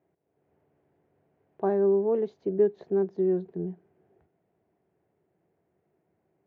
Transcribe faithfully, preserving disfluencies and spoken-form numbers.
Павел Воля стебется над звездами.